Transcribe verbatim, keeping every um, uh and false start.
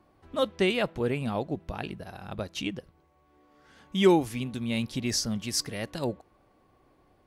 Notei-a, porém, algo pálida, abatida. E ouvindo minha inquirição discreta,